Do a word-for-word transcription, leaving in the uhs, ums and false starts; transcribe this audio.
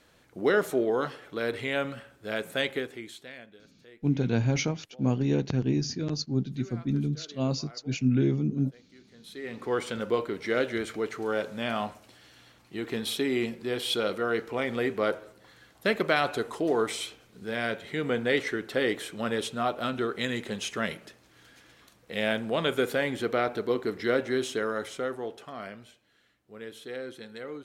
Wherefore let him that thinketh he standeth take. Unter der Herrschaft Maria Theresias wurde die Verbindungsstraße zwischen Löwen und You can see, of course, in the book of Judges, which we're at now, you can see this uh, very plainly, but think about the course that human nature takes when it's not under any constraint. And one of the things about the book of Judges, there are several times when it says, in those